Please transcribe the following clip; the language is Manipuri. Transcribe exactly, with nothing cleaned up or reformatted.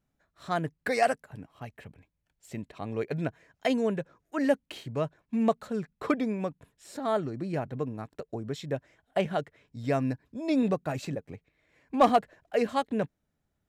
ꯍꯥꯟꯅ ꯀꯌꯥꯔꯛ ꯍꯟꯅ ꯍꯥꯏꯈ꯭ꯔꯕꯅꯤ, ꯁꯤꯟꯊꯥꯡꯂꯣꯏ ꯑꯗꯨꯅ ꯑꯩꯉꯣꯟꯗ ꯎꯠꯂꯛꯈꯤꯕ ꯃꯈꯜ ꯈꯨꯗꯤꯡꯃꯛ ꯁꯥ ꯂꯣꯏꯕ ꯌꯥꯗꯕ ꯉꯥꯛꯇ ꯑꯣꯏꯕꯁꯤꯗ ꯑꯩꯍꯥꯛ ꯌꯥꯝꯅ ꯅꯤꯡꯕ ꯀꯥꯏꯁꯤꯜꯂꯛꯂꯦ ꯫ ꯃꯍꯥꯛ ꯑꯩꯍꯥꯛꯅ